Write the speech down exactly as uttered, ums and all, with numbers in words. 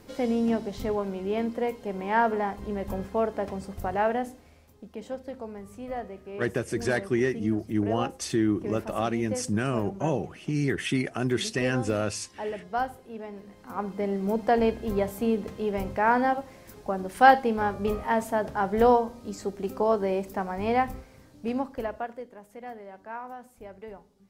Este niño que llevo en mi vientre, que me habla y me conforta con sus palabras, y que yo estoy convencida de que right, that's exactly it. You you want to let the audience know, oh, he or she understands us. Al-Abbas ibn Abdel Muttalib y Yazid ibn Ka'ab, cuando Fátima bin Asad habló y suplicó de esta manera, vimos que la parte trasera de la Kaaba se abrió